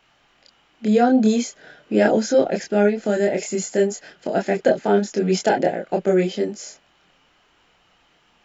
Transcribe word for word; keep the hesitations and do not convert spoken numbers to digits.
Beyond these we are also exploring further assistance for affected farms to restart their operations